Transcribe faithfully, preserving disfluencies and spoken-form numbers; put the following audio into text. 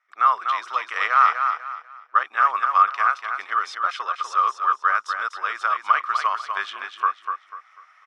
Technologies like A I. Right now in the podcast, you can hear a special episode where Brad Smith lays out Microsoft's vision for...